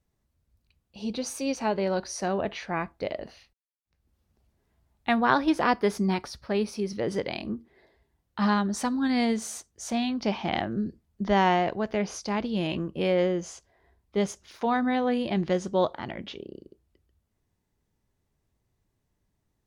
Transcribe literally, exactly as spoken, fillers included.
he just sees how they look so attractive. And while he's at this next place he's visiting, um, someone is saying to him that what they're studying is this formerly invisible energy.